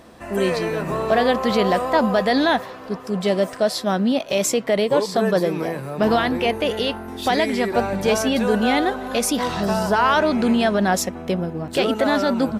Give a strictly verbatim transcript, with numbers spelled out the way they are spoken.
पूरे जीवन में। और अगर तुझे लगता बदलना तो तू जगत का स्वामी है, ऐसे करेगा और सब बदल जाएगा। भगवान कहते एक पलक झपक जैसी ये दुनिया है ना, ऐसी हजारों दुनिया बना सकते हैं भगवान। क्या इतना सा दुख